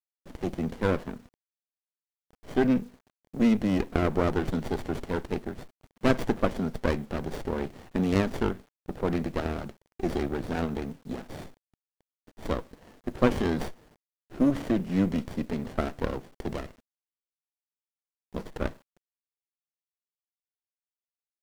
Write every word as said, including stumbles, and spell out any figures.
taking care of him. Shouldn't we be our brothers and sisters' caretakers? That's the question that's begged by the story, and the answer, according to God, is a resounding yes. So, the question is, who should you be keeping track of today? Let's pray.